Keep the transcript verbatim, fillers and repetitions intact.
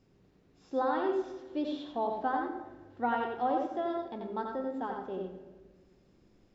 Sliced Fish Hor Fun Fried Oyster and Mutton Satay